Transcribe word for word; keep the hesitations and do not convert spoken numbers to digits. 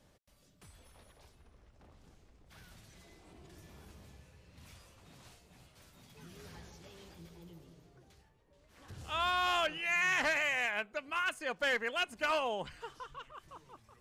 Oh yeah! Demacia, baby, let's go!